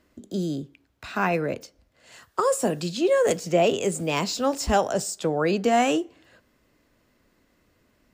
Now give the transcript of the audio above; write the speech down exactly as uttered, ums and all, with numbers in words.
E, pirate. Also, did you know that today is National Tell a Story Day?